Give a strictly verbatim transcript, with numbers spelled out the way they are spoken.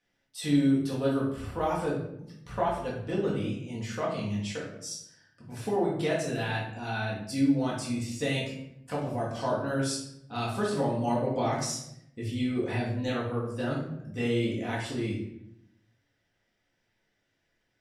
to deliver profit profitability in trucking insurance. But before we get to that, I uh, do want to thank a couple of our partners. Uh, first of all, Marblebox. If you have never heard of them, they actually